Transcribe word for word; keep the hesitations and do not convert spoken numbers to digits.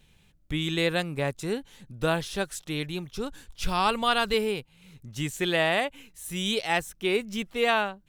पीले रंगै च दर्शक स्टेडियम च छाल मारा दे हे जिसलै सीऐस्सके जित्तेआ।